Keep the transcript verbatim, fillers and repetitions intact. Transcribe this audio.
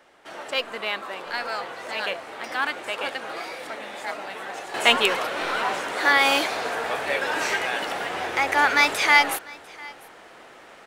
Take the damn thing. I will. Take it. I gotta take it. Thank you. Hi. I got my tags.